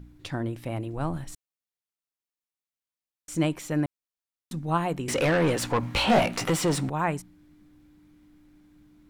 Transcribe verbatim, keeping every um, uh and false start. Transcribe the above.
Attorney Fannie Willis. Snakes in the... This is why these areas were picked. This is why